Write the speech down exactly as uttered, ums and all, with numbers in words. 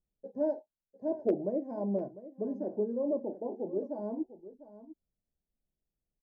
ถ้าถ้าผมไม่ทำอ่ะบริษัทควรจะต้องมาปกป้องผมด้วยซ้ำ